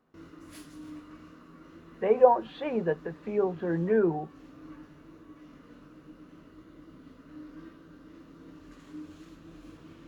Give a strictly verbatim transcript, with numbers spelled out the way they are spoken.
They don't see that the fields are new.